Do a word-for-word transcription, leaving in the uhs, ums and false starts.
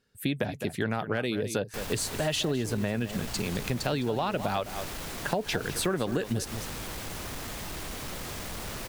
feedback, feedback if you're not if you're ready, not ready as a, especially, especially as a management team. It can tell you a lot about culture. It's sort of a litmus